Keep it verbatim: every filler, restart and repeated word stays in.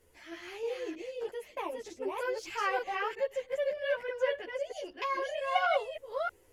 ใช่จะแต่งชุดเจ้าชายนะจะเป็นเจ้าหญิงแอเรียล